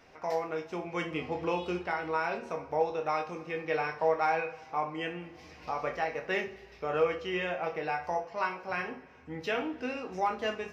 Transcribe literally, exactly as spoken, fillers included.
co nơi chung vinh vì phục lô cứ càng lớn sầm bầu từ đòi thôn thiên cái là co đai miền và chạy cái tết rồi đôi chia cái là co khlang kháng chứng cứ von trên